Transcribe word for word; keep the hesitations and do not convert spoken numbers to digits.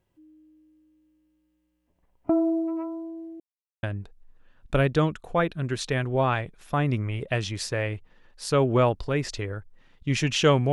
But I don't quite understand why, finding me, as you say, so well placed here, you should show more